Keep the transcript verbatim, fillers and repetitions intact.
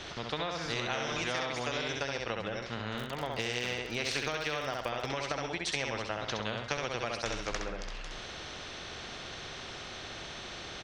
No to nas amunicja, pistolety to nie problem. Mhm. No mam. Yy, jeśli chodzi o napad, to można mówić czy nie można? Czemu nie? Kogo to warsztat w ogóle?